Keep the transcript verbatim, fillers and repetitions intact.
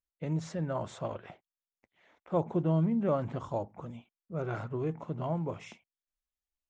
انس ناساله. تا کدامین را انتخاب کنی و رهرو کدام باشی؟